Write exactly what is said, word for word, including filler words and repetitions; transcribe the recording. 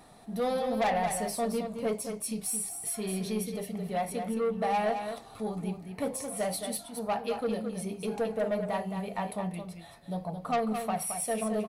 Donc voilà, ce sont des petits tips. J'ai essayé de faire une vidéo assez globale pour des petites astuces pour pouvoir économiser et te permettre d'arriver à ton but. Donc encore une fois, si ce genre de